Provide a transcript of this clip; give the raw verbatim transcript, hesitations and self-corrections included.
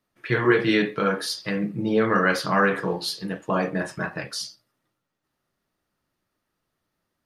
peer-reviewed books, and numerous articles in applied mathematics.